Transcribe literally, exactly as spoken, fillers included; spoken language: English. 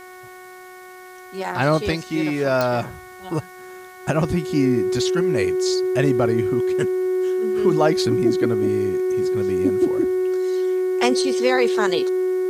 Yeah, I don't think he. Uh, yeah. I don't think he discriminates anybody who can, mm-hmm. who likes him. He's gonna be. He's gonna be in for it. And she's very funny.